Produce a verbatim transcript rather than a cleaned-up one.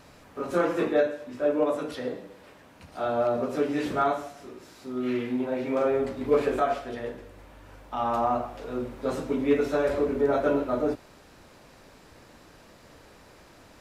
V roce dva tisíce pět jich tady bylo dvacet tři, a v roce dva tisíce čtrnáct na Jižní Moravě bylo šedesát čtyři. A zase podívejte se jako kdyby na ten, na ten